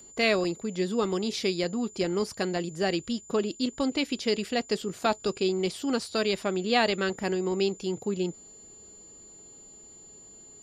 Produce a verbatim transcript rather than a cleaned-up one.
Matteo, in cui Gesù ammonisce gli adulti a non scandalizzare i piccoli, il pontefice riflette sul fatto che in nessuna storia familiare mancano i momenti in cui l'intera